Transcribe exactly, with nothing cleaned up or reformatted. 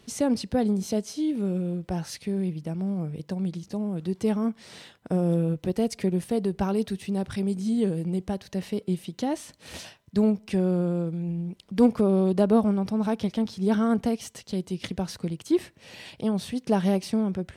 C'est un petit peu à l'initiative euh, parce que, évidemment, euh, étant militant de terrain, euh, peut-être que le fait de parler toute une après-midi euh, n'est pas tout à fait efficace. Donc, euh, donc euh, d'abord, on entendra quelqu'un qui lira un texte qui a été écrit par ce collectif, et ensuite la réaction un peu plus